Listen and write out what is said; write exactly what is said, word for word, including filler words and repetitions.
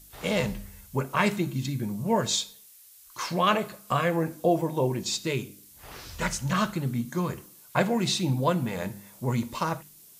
And what I think is even worse, chronic iron overloaded state. That's not going to be good. I've already seen one man where he popped